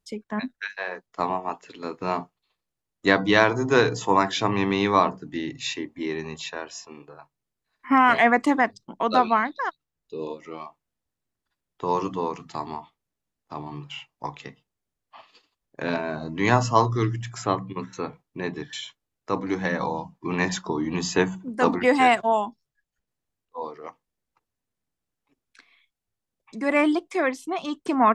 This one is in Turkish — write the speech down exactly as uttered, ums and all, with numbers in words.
gerçekten. Evet, tamam hatırladım. Ya bir yerde de son akşam yemeği vardı bir şey bir yerin içerisinde. Ha, Yani evet evet, o da var da. doğru. Doğru doğru tamam. Tamamdır. Okey. Ee, Dünya Sağlık Örgütü kısaltması nedir? W H O, UNESCO, UNICEF, W T O. W H O. Doğru. Görelilik teorisini ilk kim ortaya